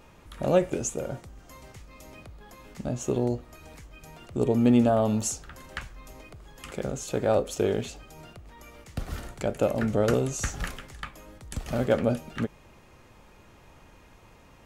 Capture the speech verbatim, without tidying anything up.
I like this though. Nice little, little mini noms. Okay, let's check out upstairs. Got the umbrellas. I got my.